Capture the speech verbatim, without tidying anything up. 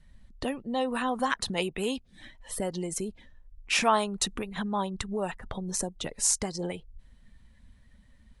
"Don't know how that may be," said Lizzie, trying to bring her mind to work upon the subject steadily.